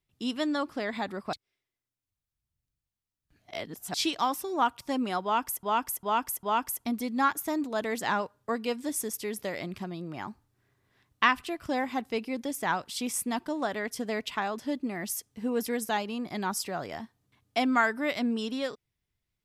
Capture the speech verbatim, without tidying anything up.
even though Claire had requested. She also locked the mailbox, box, box, box, and did not send letters out or give the sisters their incoming mail. After Claire had figured this out, she snuck a letter to their childhood nurse who was residing in Australia, and Margaret immediately